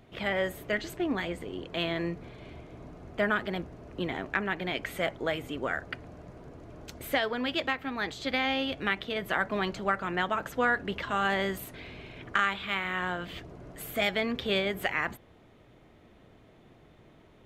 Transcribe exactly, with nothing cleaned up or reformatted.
because they're just being lazy, and they're not gonna, you know, I'm not gonna accept lazy work. So when we get back from lunch today, my kids are going to work on mailbox work because I have seven kids absent.